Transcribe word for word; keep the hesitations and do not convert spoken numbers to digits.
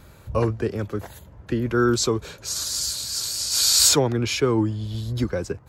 of the amphitheater. So, so I'm gonna show you guys it.